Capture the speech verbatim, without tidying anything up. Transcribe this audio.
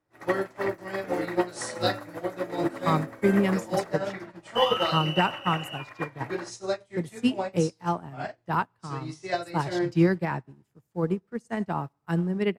word program where you want to select more than one thing. Um, premium subscription. Um, dot com slash Dear Gabby. You're going to select your two points. C A L M dot com slash Dear Gabby for forty percent off unlimited